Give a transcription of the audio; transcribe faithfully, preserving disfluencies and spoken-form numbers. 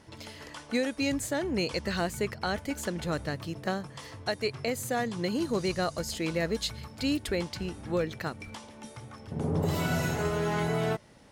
European संघ ने ਇਤਿਹਾਸਿਕ ਆਰਥਿਕ ਸਮਝੌਤਾ ਕੀਤਾ ਅਤੇ ਇਸ ਸਾਲ ਨਹੀਂ ਹੋਵੇਗਾ ਆਸਟ੍ਰੇਲੀਆ ਵਿੱਚ ਟੀ ਟਵੈਂਟੀ ਵਰਲਡ ਕੱਪ।